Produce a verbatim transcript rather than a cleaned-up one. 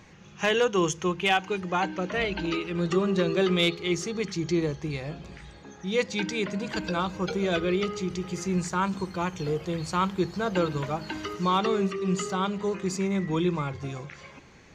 Hello दोस्तों, क्या आपको एक बात पता है कि अमेज़न जंगल में एक ऐसी भी चींटी रहती है। ये चींटी इतनी खतरनाक होती है, अगर ये चींटी किसी इंसान को काट ले तो इंसान को इतना दर्द होगा मानो इंसान को किसी ने गोली मार दी हो।